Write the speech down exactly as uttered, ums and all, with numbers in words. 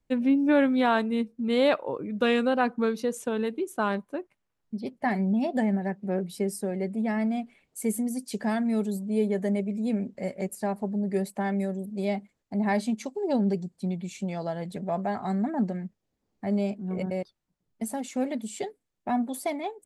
Bilmiyorum yani neye o- dayanarak böyle bir şey söylediyse artık. Cidden neye dayanarak böyle bir şey söyledi? Yani sesimizi çıkarmıyoruz diye ya da ne bileyim e, etrafa bunu göstermiyoruz diye hani her şeyin çok mu yolunda gittiğini düşünüyorlar acaba? Ben anlamadım. Hani e, Evet. mesela şöyle düşün. Ben bu sene